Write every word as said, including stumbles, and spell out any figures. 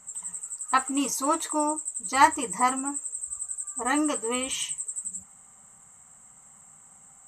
अपनी सोच को जाति, धर्म, रंग, द्वेष